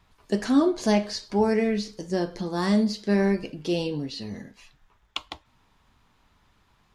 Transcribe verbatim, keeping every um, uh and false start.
The complex borders the Pilanesberg Game Reserve.